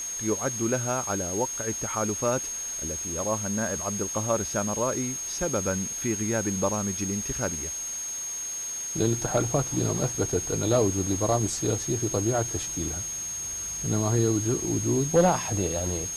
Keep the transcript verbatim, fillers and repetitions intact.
يعد لها على وقع التحالفات التي يراها النائب عبد القهار السامرائي سببا في غياب البرامج الانتخابية. لأن التحالفات اليوم أثبتت أن لا وجود لبرامج سياسية في طبيعة تشكيلها، إنما هي وجود ولا أحد يعني